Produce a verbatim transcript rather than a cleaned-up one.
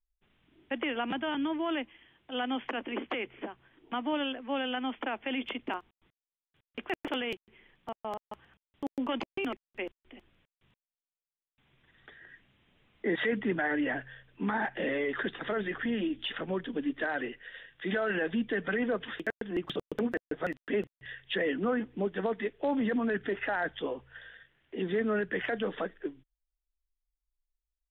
Per dire, la Madonna non vuole la nostra tristezza, ma vuole, vuole la nostra felicità. E questo lei uh, un continuo ripete. Eh, senti Maria, ma eh, questa frase qui ci fa molto meditare. Figlioli, la vita è breve, approfittate di questo tempo per fare il bene. Cioè noi molte volte o viviamo nel peccato, e vivendo nel peccato fa...